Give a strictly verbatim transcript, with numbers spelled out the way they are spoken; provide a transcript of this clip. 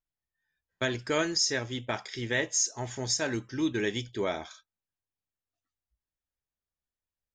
Falcon, servi par Crivets, enfonça le clou de la victoire.